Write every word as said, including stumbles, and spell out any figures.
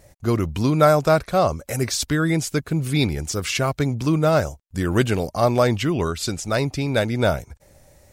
Go to Blue Nile dot com and experience the convenience of shopping Blue Nile, the original online jeweler since nineteen ninety-nine.